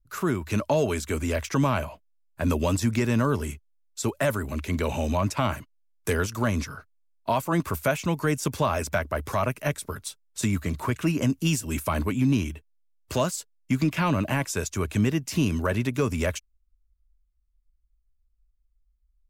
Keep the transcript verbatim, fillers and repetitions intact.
Crew can always go the extra mile, and the ones who get in early so everyone can go home on time. There's Grainger, offering professional-grade supplies backed by product experts so you can quickly and easily find what you need. Plus, you can count on access to a committed team ready to go the extra